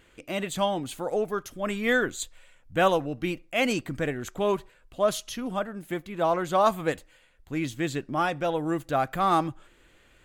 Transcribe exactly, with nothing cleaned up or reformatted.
and its homes for over twenty years. Bella will beat any competitor's quote plus two hundred fifty dollars off of it. Please visit my bella roof dot com